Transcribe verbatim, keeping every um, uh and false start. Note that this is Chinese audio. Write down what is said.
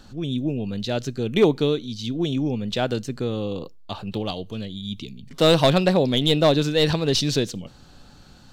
问一问我们家这个六哥，以及问一问我们家的这个啊很多啦，我不能一一点名。好像待会我没念到，就是哎、欸、他们的薪水怎么了？